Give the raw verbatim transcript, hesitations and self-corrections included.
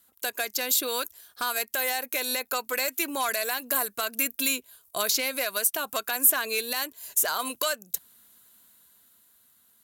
सप्तकाच्या शोंत हांवें तयार केल्ले कपडे ती मॉडेलांक घालपाक दितली अशें वेवस्थापकान सांगिल्ल्यान सामको